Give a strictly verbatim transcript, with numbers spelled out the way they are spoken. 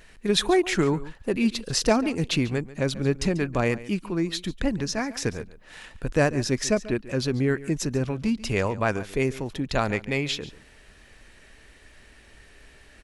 It is quite true that each astounding achievement has been attended by an equally stupendous accident, but that is accepted as a mere incidental detail by the faithful Teutonic nation.